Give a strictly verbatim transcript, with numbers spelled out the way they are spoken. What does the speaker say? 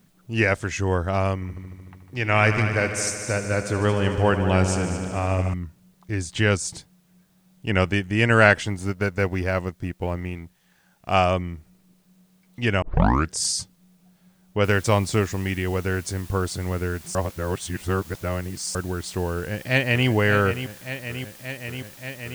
Yeah, for sure. Um, you know, I think that's that that's a really important lesson. Um, is just, you know, the the interactions that that, that we have with people. I mean, um, you know, it's whether it's on social media, whether it's in person, whether it's any hardware store, anywhere, any any any any.